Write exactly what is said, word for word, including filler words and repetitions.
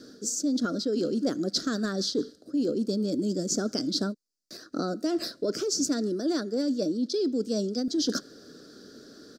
现场的时候有一两个刹那是会有一点点那个小感伤。呃，但是我开始想，你们两个要演绎这部电影，应该就是